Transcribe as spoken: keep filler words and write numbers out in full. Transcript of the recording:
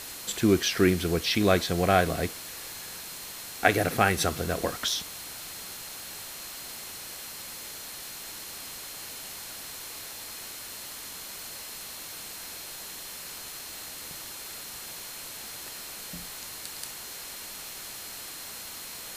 two extremes of what she likes and what I like. I got to find something that works.